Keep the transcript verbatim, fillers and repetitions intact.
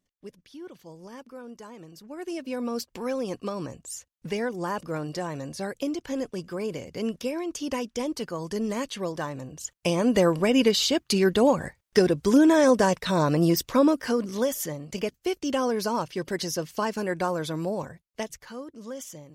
with beautiful lab-grown diamonds worthy of your most brilliant moments. Their lab-grown diamonds are independently graded and guaranteed identical to natural diamonds, and they're ready to ship to your door. Go to Blue Nile dot com and use promo code LISTEN to get fifty dollars off your purchase of five hundred dollars or more. That's code LISTEN